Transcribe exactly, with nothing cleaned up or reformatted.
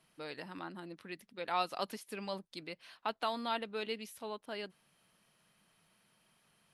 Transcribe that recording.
Böyle hemen hani pratik, böyle az atıştırmalık gibi. Hatta onlarla böyle bir salata ya